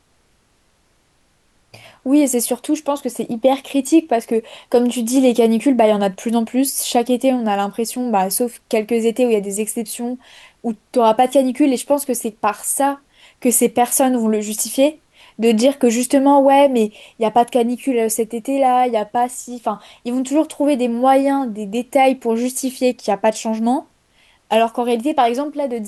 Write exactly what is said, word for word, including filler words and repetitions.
Oui, et c'est surtout, je pense que c'est hyper critique parce que, comme tu dis, les canicules, bah, il y en a de plus en plus. Chaque été, on a l'impression, bah, sauf quelques étés où il y a des exceptions, où tu n'auras pas de canicule. Et je pense que c'est par ça que ces personnes vont le justifier, de dire que justement, ouais, mais il n'y a pas de canicule euh, cet été-là, il n'y a pas si... Enfin, ils vont toujours trouver des moyens, des détails pour justifier qu'il n'y a pas de changement. Alors qu'en réalité, par exemple, là, de